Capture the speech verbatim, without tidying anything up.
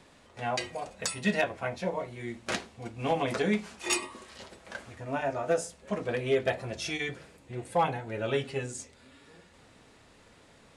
Now, what, if you did have a puncture, what you would normally do, you can lay it like this, put a bit of air back in the tube, you'll find out where the leak is,